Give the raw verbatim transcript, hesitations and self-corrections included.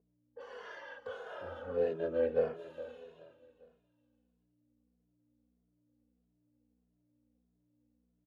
Aynen öyle.